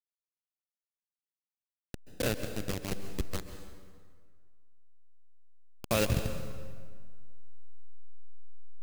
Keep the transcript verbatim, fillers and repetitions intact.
Olha.